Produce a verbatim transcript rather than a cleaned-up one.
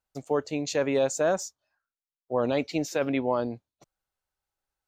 fourteen Chevy S S or a nineteen seventy-one